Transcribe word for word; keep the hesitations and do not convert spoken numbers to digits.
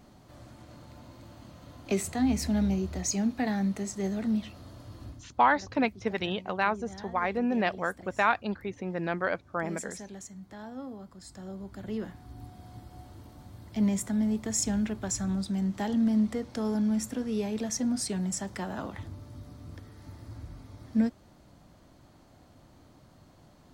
Esta es una meditación para antes de dormir. Sparse connectivity allows us to widen the network without increasing the number of parameters. Puedes hacerla sentado o acostado boca arriba. En esta meditación repasamos mentalmente todo nuestro día y las emociones a cada hora.